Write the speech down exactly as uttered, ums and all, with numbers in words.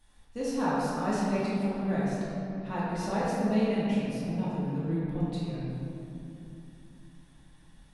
This house, isolated from the rest, had besides the main entrance another in the Rue Pontier.